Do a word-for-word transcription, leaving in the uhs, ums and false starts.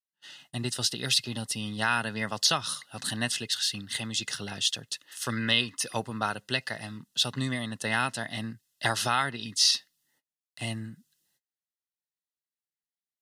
En dit was de eerste keer dat hij in jaren weer wat zag. Had geen Netflix gezien, geen muziek geluisterd. Vermeed openbare plekken en zat nu weer in het theater en ervaarde iets. En